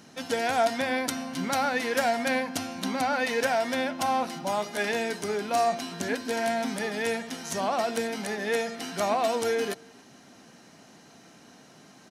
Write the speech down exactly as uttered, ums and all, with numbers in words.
Deme meyreme meyreme ah bakı bula deme zalimi gavri